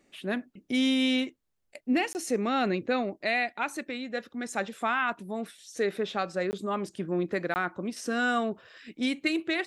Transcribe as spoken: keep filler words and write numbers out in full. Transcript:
né? E nessa semana, então, é, a C P I deve começar de fato, vão ser fechados aí os nomes que vão integrar a comissão, e tem